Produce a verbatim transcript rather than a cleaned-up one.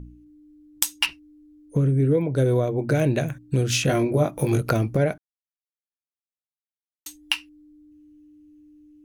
Orubiri rw'omugabe wa Buganda nirushangwa omuri Kampala.